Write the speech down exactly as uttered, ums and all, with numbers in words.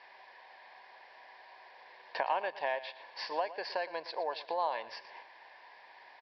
To unattach, select the segments or splines